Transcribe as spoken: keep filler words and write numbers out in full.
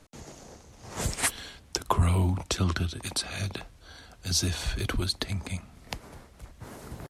The crow tilted its head as if it was thinking.